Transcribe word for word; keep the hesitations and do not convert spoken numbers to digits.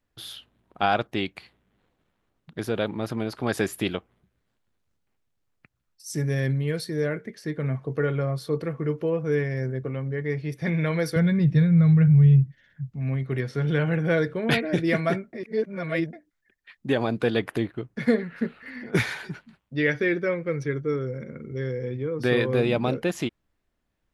Arctic, eso era más o menos como ese estilo. Sí, de Muse y de Arctic sí conozco, pero los otros grupos de, de Colombia que dijiste no me suenan y tienen nombres muy, muy curiosos, la verdad. ¿Cómo era? Diamante. No me- Diamante eléctrico. ¿Llegaste a irte a un concierto de, de ellos De, de o...? diamante, sí.